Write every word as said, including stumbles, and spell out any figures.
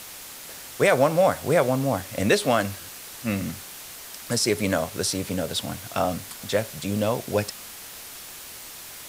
We have one more. We have one more. And this one, hmm. Let's see if you know. Let's see if you know this one. Um, Jeff, do you know what